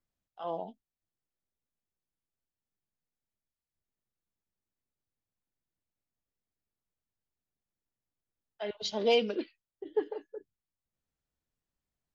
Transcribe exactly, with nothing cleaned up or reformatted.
اه. انا مش هغامر.